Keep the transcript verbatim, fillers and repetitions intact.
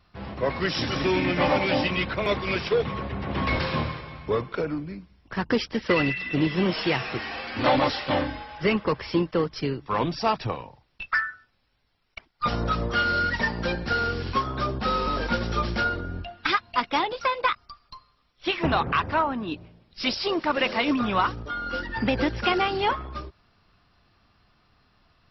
隠し層の水虫に科学の書。わかるね。隠し層に効く水虫薬。ナマスタン。全国浸透中。from サトウ。あ、赤鬼さんだ。皮膚の赤鬼、湿疹かぶれかゆみにはベトつかないよ。